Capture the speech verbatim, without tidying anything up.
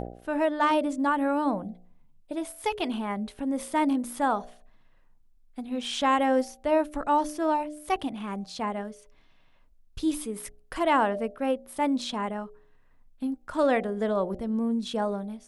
for her light is not her own. It is second-hand from the sun himself, and her shadows therefore also are second-hand shadows, pieces cut out of the great sun shadow, and colored a little with the moon's yellowness.